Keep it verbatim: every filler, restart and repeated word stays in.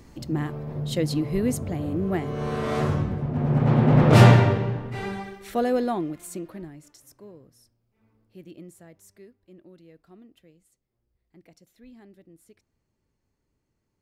map shows you who is playing when. Follow along with synchronized scores. Hear the inside scoop in audio commentaries and get a three hundred sixty